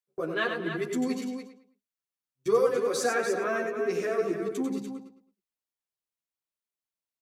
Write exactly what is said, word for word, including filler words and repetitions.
ko natɗi bituuji joni ko saaje maani ɓuri heewde bituuji